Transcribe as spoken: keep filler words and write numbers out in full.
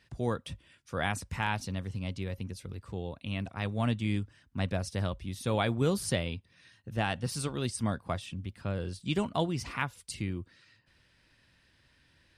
port for Ask Pat and everything I do. I think that's really cool, and I want to do my best to help you. So I will say that this is a really smart question because you don't always have to